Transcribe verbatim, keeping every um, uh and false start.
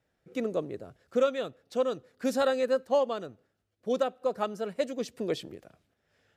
느끼는 겁니다. 그러면 저는 그 사랑에 대해 더 많은 보답과 감사를 해주고 싶은 것입니다.